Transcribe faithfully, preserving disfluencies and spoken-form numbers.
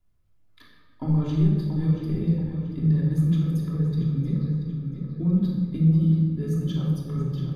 Engagiert wirkt er in der Wissenschaftspolitik mit und in die Wissenschaftspolitik